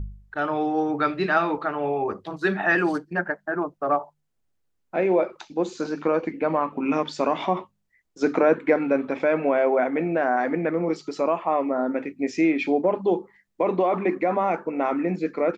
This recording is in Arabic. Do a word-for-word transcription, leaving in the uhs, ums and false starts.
كانوا جامدين قوي، وكانوا التنظيم حلو والدنيا كانت حلوه الصراحه. ايوه بص، ذكريات الجامعه كلها بصراحه ذكريات جامده، انت فاهم، و- وعملنا عملنا ميموريز بصراحه ما, ما تتنسيش. وبرضه برضه قبل الجامعه كنا عاملين ذكريات